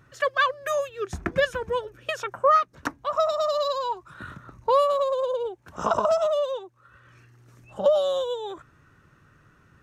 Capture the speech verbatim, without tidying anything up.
Mister Mountain Dew, you miserable piece of crap. Oh, oh, oh, oh.